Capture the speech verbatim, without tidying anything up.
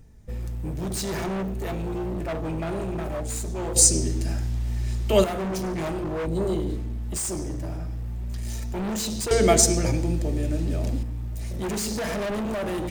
무지함 때문이라고만 말할 수가 없습니다. 또 다른 중요한 원인이 있습니다. 본문 십 절 말씀을 한번 보면은요, 이르시되 하나님 나라의